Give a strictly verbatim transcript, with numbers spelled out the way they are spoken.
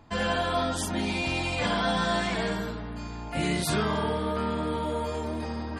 Tells me I am his own.